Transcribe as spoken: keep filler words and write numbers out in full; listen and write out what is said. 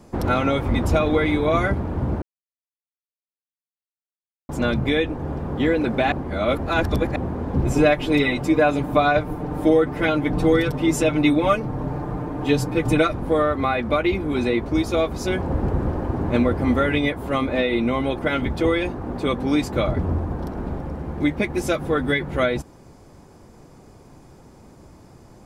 I don't know if you can tell where you are. It's not good. You're in the back. This is actually a two thousand five Ford Crown Victoria P seventy-one. Just picked it up for my buddy who is a police officer, and we're converting it from a normal Crown Victoria to a police car. We picked this up for a great price.